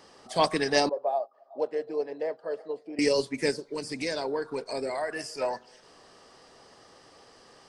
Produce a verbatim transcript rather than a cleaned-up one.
talking to them about what they're doing in their personal studios, because once again, I work with other artists. So